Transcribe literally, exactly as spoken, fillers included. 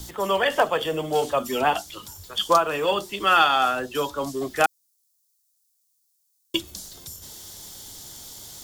Secondo me sta facendo un buon campionato, la squadra è ottima, gioca un buon calcio.